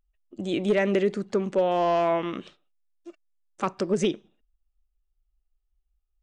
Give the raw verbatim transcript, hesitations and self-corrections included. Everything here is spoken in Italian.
di, di rendere tutto un po' fatto così.